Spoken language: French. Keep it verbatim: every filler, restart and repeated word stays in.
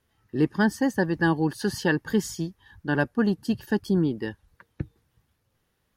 Les princesses avaient un rôle social précis dans la politique fatimide.